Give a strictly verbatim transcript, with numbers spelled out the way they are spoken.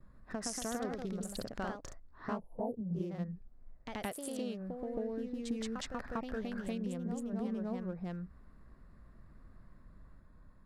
How startled he must have felt, how frightened even, at seeing four huge copper craniums leaning over him.